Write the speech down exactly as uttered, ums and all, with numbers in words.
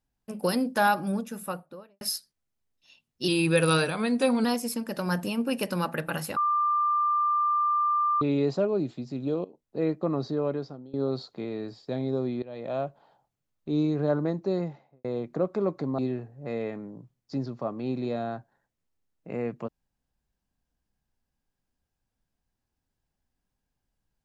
En cuenta muchos factores y verdaderamente es una decisión que toma tiempo y que toma preparación. Y es algo difícil. Yo he conocido varios amigos que se han ido a vivir allá y realmente eh, creo que lo que más ir em, sin su familia, eh, pues